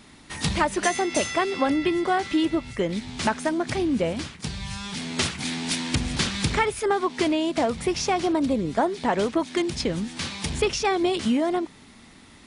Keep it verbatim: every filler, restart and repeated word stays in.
다수가 선택한 원빈과 비볶은 막상막하인데 카리스마 볶은을 더욱 섹시하게 만드는 건 바로 볶은춤. 섹시함의 유연함